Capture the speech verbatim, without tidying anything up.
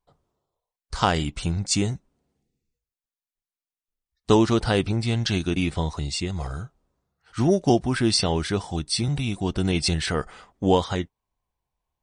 太平间。都说太平间这个地方很邪门，如果不是小时候经历过的那件事儿，我还